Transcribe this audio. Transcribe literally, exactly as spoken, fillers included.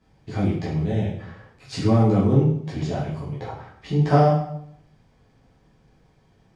하기 때문에 지루한 감은 들지 않을 겁니다. 핀타